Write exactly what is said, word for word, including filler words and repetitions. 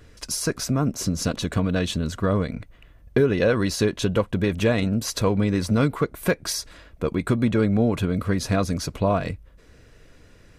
six months in such a combination is growing. Earlier, researcher Doctor Bev James told me there's no quick fix, but we could be doing more to increase housing supply.